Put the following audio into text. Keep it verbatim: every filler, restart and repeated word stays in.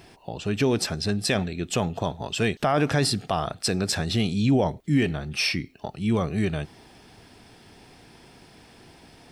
哦，所以就会产生这样的一个状况，哦，所以大家就开始把整个产线移往越南去，哦，移往越南。